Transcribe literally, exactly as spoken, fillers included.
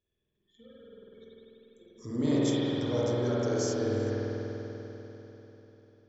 меч, двадцать девятая серия.